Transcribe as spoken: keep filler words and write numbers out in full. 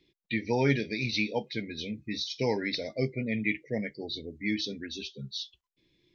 Devoid of easy optimism, his stories are open-ended chronicles of abuse and resistance.